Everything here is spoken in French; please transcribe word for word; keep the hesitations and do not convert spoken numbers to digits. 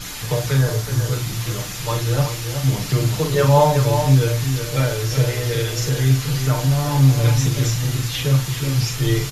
Donc on fait une fois qui dans trois heures. Bon, t'es au premier rang, serrer tous leurs mains, on a accepté les t-shirts, tout, c'était